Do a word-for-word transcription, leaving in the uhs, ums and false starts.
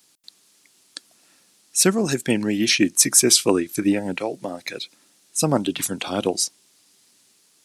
Several have been reissued successfully for the young adult market, some under different titles.